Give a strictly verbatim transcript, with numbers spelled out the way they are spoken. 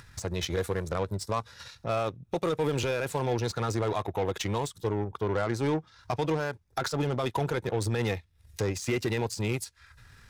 zásadnejších reforiem zdravotníctva. Poprvé poviem, že reformou už dneska nazývajú akúkoľvek činnosť, ktorú, ktorú realizujú. A po druhé, ak sa budeme baviť konkrétne o zmene tej siete nemocníc,